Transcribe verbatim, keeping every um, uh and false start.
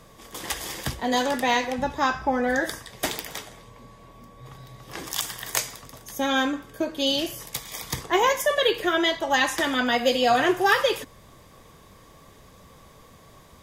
Another bag of the popcorners. Some cookies. I had somebody comment the last time on my video, and I'm glad they